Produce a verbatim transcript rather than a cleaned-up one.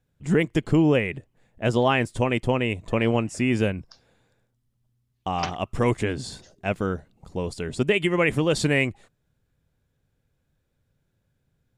drink the Kool-Aid as the Lions' twenty twenty twenty-one season uh, approaches ever closer. So thank you, everybody, for listening.